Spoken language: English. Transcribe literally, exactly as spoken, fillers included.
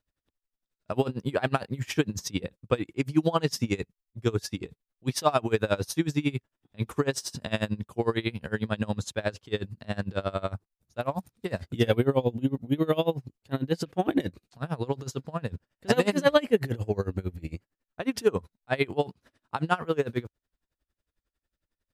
I wouldn't. You, I'm not. You shouldn't see it. But if you want to see it, go see it. We saw it with uh, Susie and Chris and Corey, or you might know him as Spaz Kid. And uh, is that all? Yeah. Yeah, we were all we were we were all kind of disappointed. Wow, a little disappointed. Because I, I like a good horror movie. I do too. I well, I'm not really that big of